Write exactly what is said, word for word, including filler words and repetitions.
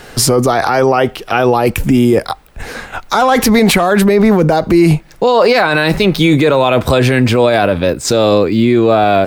So it's, I, I like I like the I like to be in charge. Maybe would that be? Well, yeah, and I think you get a lot of pleasure and joy out of it. So you uh,